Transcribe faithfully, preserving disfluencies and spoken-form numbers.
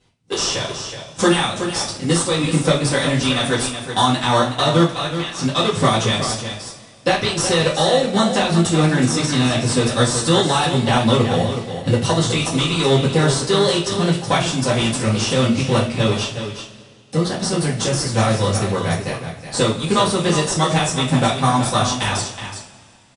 the show. For now, at least. In this way, we can focus our energy and efforts on our other podcasts and other projects. That being said, all one thousand two hundred sixty-nine episodes are still live and downloadable, and the published dates may be old, but there are still a ton of questions I've answered on the show and people I've coached. Those episodes are just as valuable as they were back then. So you can also visit smart passive income dot com slash ask.